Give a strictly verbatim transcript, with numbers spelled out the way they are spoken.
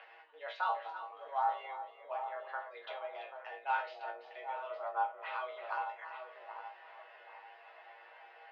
yourself, who are you, what you're currently doing at, at Next, and maybe a little bit about how you got there.